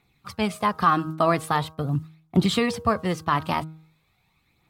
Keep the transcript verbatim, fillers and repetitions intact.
Talkspace.com forward slash boom. And to show your support for this podcast,